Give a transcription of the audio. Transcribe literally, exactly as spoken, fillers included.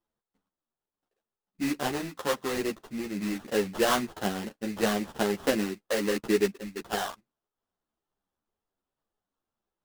The unincorporated communities of Johnstown and Johnstown Centers are located in the town.